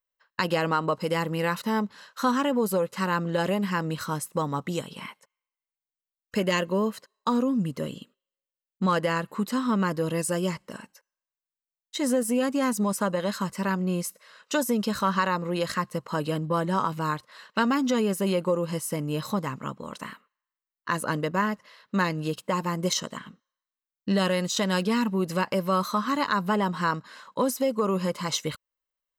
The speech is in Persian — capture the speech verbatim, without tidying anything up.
اگر من با پدر می رفتم، خواهر بزرگترم لارن هم می خواست با ما بیاید. پدر گفت آروم می دویم. مادر کوتاه آمد و رضایت داد. چیز زیادی از مسابقه خاطرم نیست جز اینکه خواهرم روی خط پایان بالا آورد و من جایزه گروه سنی خودم را بردم. از آن به بعد من یک دونده شدم. لارن شناگر بود و اوا خواهر اولم هم عضو گروه تشویق